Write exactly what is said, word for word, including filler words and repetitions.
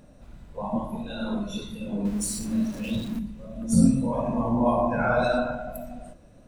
اللهم اغفر لنا ولشيخنا وللمسلمين اجمعين. المصنف رحمه الله تعالى